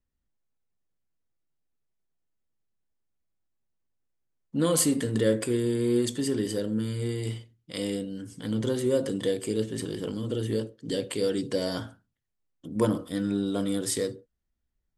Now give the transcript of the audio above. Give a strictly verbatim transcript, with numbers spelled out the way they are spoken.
No, sí, tendría que especializarme en, en otra ciudad, tendría que ir a especializarme en otra ciudad, ya que ahorita, bueno, en la universidad